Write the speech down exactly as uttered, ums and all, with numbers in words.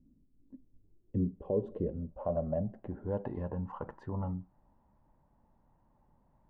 Im polskien Parlament gehörte er den Fraktionen